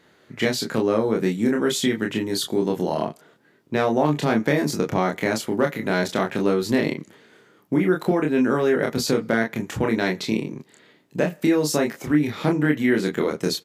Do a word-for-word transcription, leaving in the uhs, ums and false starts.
Jessica Lowe of the University of Virginia School of Law. Now, longtime fans of the podcast will recognize Doctor Lowe's name. We recorded an earlier episode back in twenty nineteen. That feels like three hundred years ago at this